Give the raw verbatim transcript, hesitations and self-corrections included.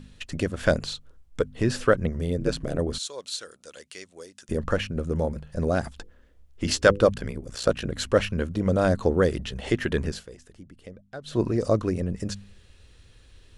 to give offense, but his threatening me in this manner was so absurd that I gave way to the impression of the moment and laughed. He stepped up to me with such an expression of demoniacal rage and hatred in his face that he became absolutely ugly in an instant.